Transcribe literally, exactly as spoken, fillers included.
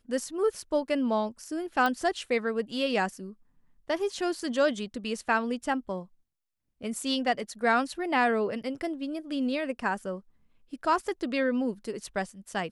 The smooth-spoken monk soon found such favor with Ieyasu that he chose Tsujoji to be his family temple. And seeing that its grounds were narrow and inconveniently near the castle, he caused it to be removed to its present site.